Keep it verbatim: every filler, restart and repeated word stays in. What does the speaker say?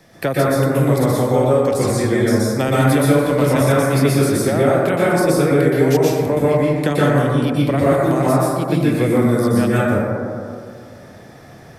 Казването на свобода, персониране. Най-цялото мазната мисля сега, трябва да се даде геоложки проби, камъни и прах от мас и да ги върне на земята.